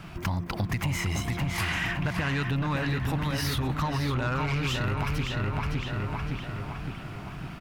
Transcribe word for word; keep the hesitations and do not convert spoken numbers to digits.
ont, ont été saisis. La période de Noël est propice au cambriolage chez les particuliers.